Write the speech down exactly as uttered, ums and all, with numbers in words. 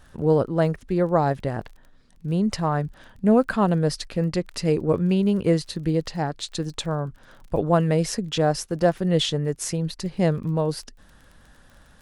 will at length be arrived at. Meantime, no economist can dictate what meaning is to be attached to the term, but one may suggest the definition that seems to him most